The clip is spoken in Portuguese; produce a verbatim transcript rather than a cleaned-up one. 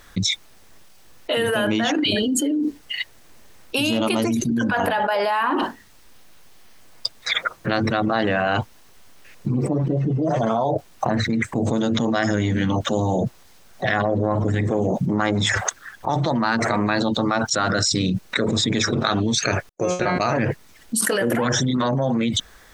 Exatamente. E o que tu estuda para trabalhar? Para trabalhar. No contexto geral, assim, tipo, quando eu tô mais livre, não tô. É alguma coisa que eu mais automática, mais automatizada, assim, que eu consigo escutar música quando trabalho. Música Eu eletrônica? gosto de normalmente.